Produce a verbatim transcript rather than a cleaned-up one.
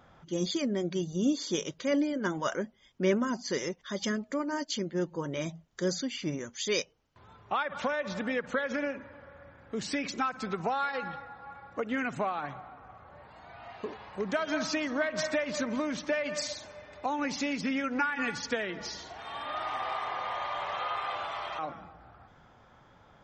겐시 능기 인시 켈리 낭월 메마츠 하장 토나 챔피고네 거수슈 없이 I pledge to be a president who seeks not to divide but unify. Who, who doesn't see red states and blue states, only sees the United States.